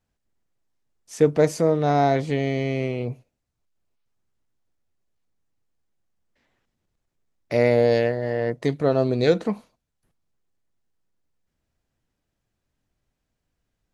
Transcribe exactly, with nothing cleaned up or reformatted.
Seu personagem é... tem pronome neutro?